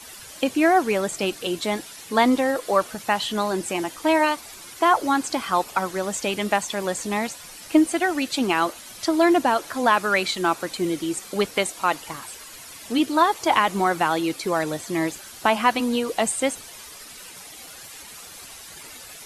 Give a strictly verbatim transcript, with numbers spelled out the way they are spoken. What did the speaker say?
If you're a real estate agent, lender, or professional in Santa Clara that wants to help our real estate investor listeners, consider reaching out to learn about collaboration opportunities with this podcast. We'd love to add more value to our listeners by having you assist